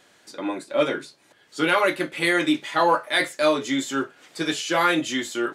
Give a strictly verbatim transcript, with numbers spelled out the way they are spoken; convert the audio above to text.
amongst others. So now I want to compare the Power X L juicer to the Shine juicer.